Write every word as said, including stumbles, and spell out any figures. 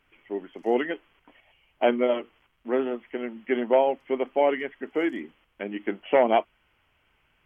will be supporting it. And uh, residents can get involved for the fight against graffiti. And you can sign up